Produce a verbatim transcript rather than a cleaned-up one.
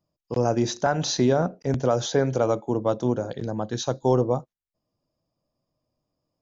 La distància entre el centre de curvatura i la mateixa corba